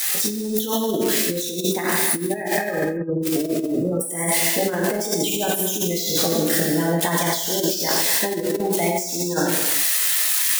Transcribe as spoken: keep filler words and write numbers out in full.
今天中午也请你打一二二五五五六三。那么，但是你需要资讯的时候，你可能要跟大家说一下，那你不用担心呢。